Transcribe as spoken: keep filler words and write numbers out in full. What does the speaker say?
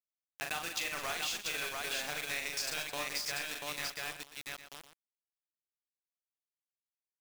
another generation that are, that are having their heads turned by this game, by this game that you now